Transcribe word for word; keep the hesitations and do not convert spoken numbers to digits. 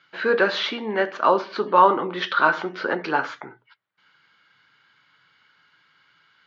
dafür, das Schienennetz auszubauen, um die Straßen zu entlasten.